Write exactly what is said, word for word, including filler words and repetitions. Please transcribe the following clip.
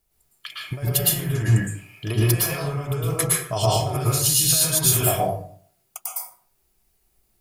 M'a-t-il déplu, les terres de Médoc rendent six cents de francs.